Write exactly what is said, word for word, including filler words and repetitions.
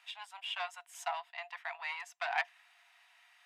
shows itself in different ways, but I